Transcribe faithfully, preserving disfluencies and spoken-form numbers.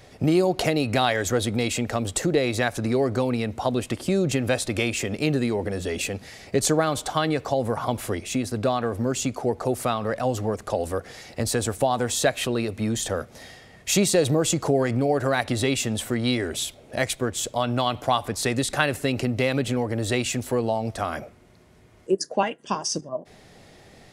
Neil Kenny Geyer's resignation comes two days after the Oregonian published a huge investigation into the organization. It surrounds Tanya Culver Humphrey. She is the daughter of Mercy Corps co-founder Ellsworth Culver and says her father sexually abused her. She says Mercy Corps ignored her accusations for years. Experts on nonprofits say this kind of thing can damage an organization for a long time. It's quite possible.